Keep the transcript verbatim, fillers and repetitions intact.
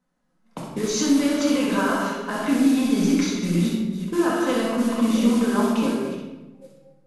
Le Sunday Telegraph a publié des excuses peu après la conclusion de l'enquête.